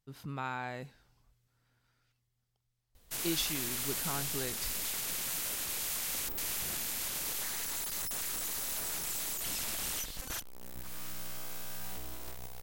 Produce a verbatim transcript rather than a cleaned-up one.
my issues with conflict